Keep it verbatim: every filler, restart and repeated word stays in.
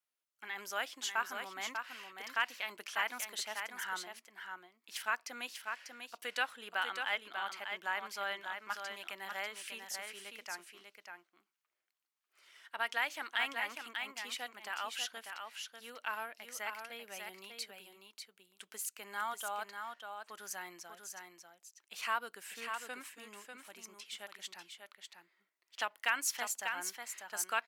In einem solchen schwachen, einem solchen Moment, schwachen Moment betrat ich ein Bekleidungsgeschäft, ein Bekleidungsgeschäft in, Hameln. in Hameln. Ich fragte mich, fragte mich, ob wir doch lieber wir am doch alten lieber Ort hätten bleiben Ort sollen und machte sollen, mir generell, machte mir viel, generell zu viele, viel Gedanken. zu viele Gedanken. Aber gleich am Eingang hing ein T-Shirt mit der Aufschrift You are exactly where you need to be. Du bist genau dort, wo du sein sollst. Ich habe gefühlt fünf Minuten vor diesem T-Shirt gestanden. Ich glaube ganz fest daran, dass Gott